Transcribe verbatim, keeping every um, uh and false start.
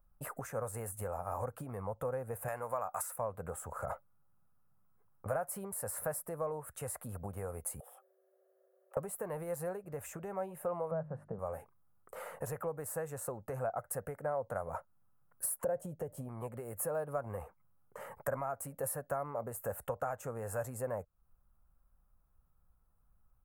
Jich už rozjezdila a horkými motory vyfénovala asfalt do sucha. Vracím se z festivalu v Českých Budějovicích. To byste nevěřili, kde všude mají filmové festivaly. Řeklo by se, že jsou tyhle akce pěkná otrava. Ztratíte tím někdy i celé dva dny. Trmácíte se tam, abyste v Totáčově zařízené